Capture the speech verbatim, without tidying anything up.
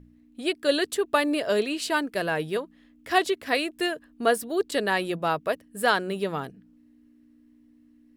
یہِ قٕلہٕ چھُ پننہِ عٲلی شان قلایٮ۪و، کھجہِ کھھیہِ تہٕ مضبوٗط چنایہِ باپتھ زاننہٕ یِوان۔